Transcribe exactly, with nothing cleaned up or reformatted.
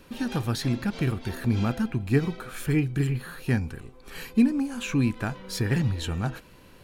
για τα βασιλικά πυροτεχνήματα του Γκέοργκ Φρίντριχ Χέντελ. Είναι μια σουίτα σε ρε μείζωνα